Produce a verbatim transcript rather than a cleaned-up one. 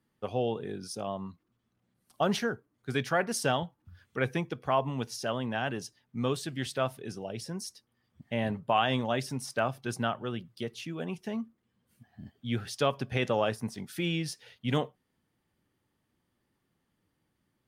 the whole is um, unsure because they tried to sell. But I think the problem with selling that is most of your stuff is licensed, and buying licensed stuff does not really get you anything. You still have to pay the licensing fees. You don't